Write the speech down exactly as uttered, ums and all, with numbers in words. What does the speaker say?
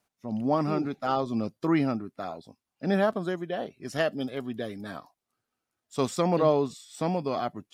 from one hundred thousand to three hundred thousand. And it happens every day. It's happening every day now. So some of those, some of the oppor-